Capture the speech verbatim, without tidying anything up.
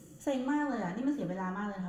เซ็งมากเลยอ่ะนี่มันเสียเวลามากเลยค่ะ